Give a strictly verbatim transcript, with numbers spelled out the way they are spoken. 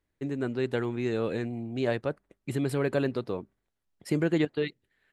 intentando editar un video en mi iPad y se me sobrecalentó todo. Siempre que yo estoy